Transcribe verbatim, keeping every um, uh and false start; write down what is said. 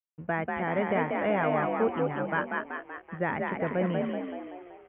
ba tare da tsayawa ko'ina ba, za a ci gaba ne